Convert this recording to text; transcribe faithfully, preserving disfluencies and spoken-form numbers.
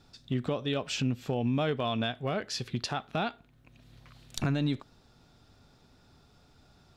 you've got the option for mobile networks if you tap that, and then you've